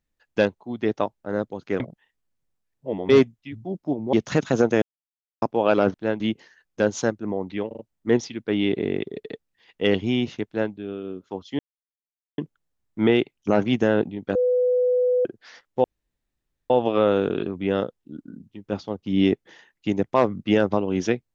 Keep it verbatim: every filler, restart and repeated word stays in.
d'un coup d'État à n'importe quel moment. Mais du coup, pour moi, il est très, très intéressant par rapport à l'âge plein dit d'un simple mendiant, même si le pays est, est riche et plein de fortune, mais la vie d'un- d'une personne pauvre euh, ou bien d'une personne qui est, qui n'est pas bien valorisée